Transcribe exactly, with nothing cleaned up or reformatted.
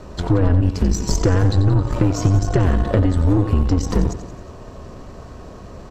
Square meters. Stand north facing stand and is walking distance.